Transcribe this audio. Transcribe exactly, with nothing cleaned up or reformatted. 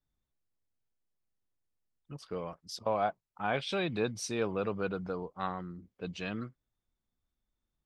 That's cool. So I, I actually did see a little bit of the um the gym